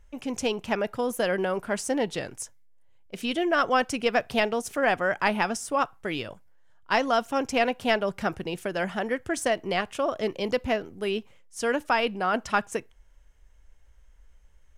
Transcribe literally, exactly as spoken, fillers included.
contain chemicals that are known carcinogens. If you do not want to give up candles forever, I have a swap for you. I love Fontana Candle Company for their one hundred percent natural and independently certified non-toxic